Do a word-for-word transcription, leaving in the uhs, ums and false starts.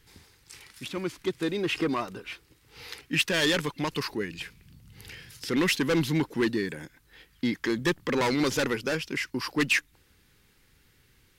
Isto chama-se catarinas queimadas. Isto é a erva que mata os coelhos. Se nós tivermos uma coelheira e que deite para lá umas ervas destas, os coelhos